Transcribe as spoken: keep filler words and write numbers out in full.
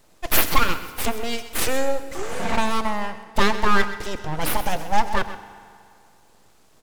To meet two, down-to-earth people. They said they woke up